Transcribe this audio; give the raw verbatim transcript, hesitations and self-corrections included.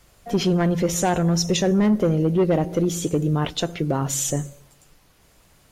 si manifestarono specialmente nelle due caratteristiche di marcia più basse.